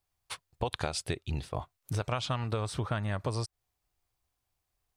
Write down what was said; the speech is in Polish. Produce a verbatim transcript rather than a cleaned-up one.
Podcasty Info. Zapraszam do słuchania pozostałych